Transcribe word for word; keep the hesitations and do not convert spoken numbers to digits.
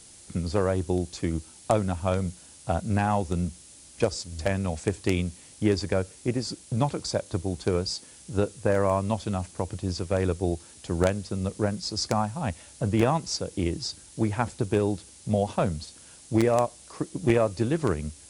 are able to own a home uh, now than just ten or fifteen years ago. It is not acceptable to us that there are not enough properties available to rent and that rents are sky high. And the answer is we have to build more homes. We are, we are delivering